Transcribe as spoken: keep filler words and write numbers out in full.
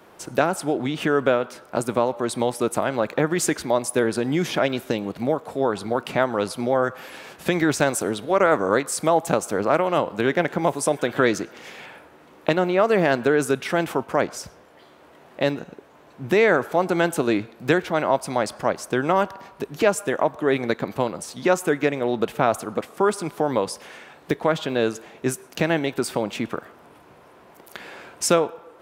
So that's what we hear about as developers most of the time. Like every six months, there is a new shiny thing with more cores, more cameras, more finger sensors, whatever, right? Smell testers, I don't know. They're going to come up with something crazy. And on the other hand, there is a trend for price. And there, fundamentally, they're trying to optimize price. They're not, yes, they're upgrading the components. Yes, they're getting a little bit faster. But first and foremost, the question is, is can I make this phone cheaper? So